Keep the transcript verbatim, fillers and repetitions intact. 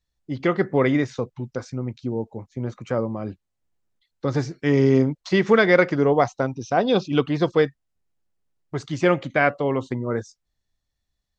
Y creo que por ahí de Sotuta, si no me equivoco, si no he escuchado mal. Entonces, eh, sí, fue una guerra que duró bastantes años y lo que hizo fue, pues quisieron quitar a todos los señores.